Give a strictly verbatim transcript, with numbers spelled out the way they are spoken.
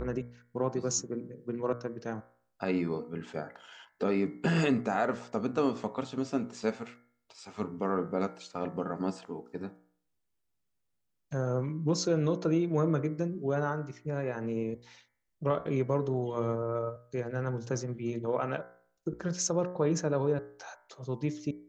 الشغلانة دي وراضي بس بال- بالمرتب بتاعه. ايوه بالفعل. طيب انت عارف، طب انت ما بتفكرش مثلا تسافر تسافر بره البلد، تشتغل بره مصر وكده؟ أم، بص النقطة دي مهمة جدا وأنا عندي فيها يعني رأي برضو، آه، يعني أنا ملتزم بيه. لو أنا فكرة السفر كويسة لو هي هتضيف لي